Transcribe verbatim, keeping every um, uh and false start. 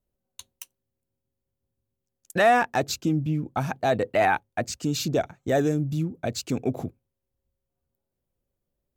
ɗaya a cikin biyu a haɗa da ɗaya a cikin shida ya zama biyu a cikin uku.